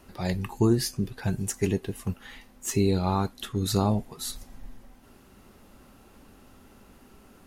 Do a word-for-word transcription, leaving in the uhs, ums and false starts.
Die beiden größten bekannten Skelette von "Ceratosaurus".